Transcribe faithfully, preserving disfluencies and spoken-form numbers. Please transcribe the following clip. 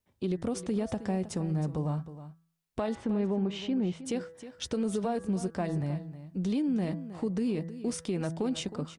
Или просто я такая темная была. Пальцы моего мужчины из тех, что называют музыкальные. Длинные, худые, узкие на кончиках,